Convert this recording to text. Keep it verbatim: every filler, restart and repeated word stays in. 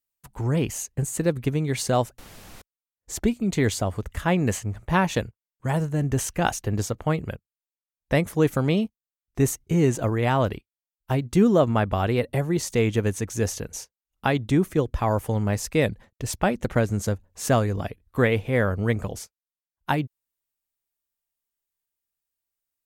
grace instead of giving yourself, speaking to yourself with kindness and compassion rather than disgust and disappointment. Thankfully for me, this is a reality. I do love my body at every stage of its existence. I do feel powerful in my skin, despite the presence of cellulite, gray hair, and wrinkles. I